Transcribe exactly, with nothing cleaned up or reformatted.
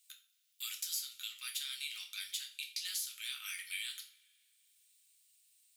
अर्थसंकल्पाच्या आनी लोकांच्या इतल्या सगळ्या आडमेळ्यांक